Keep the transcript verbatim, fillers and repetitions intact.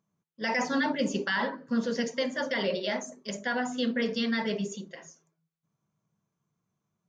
La casona principal, con sus extensas galerías, estaba siempre llena de visitas.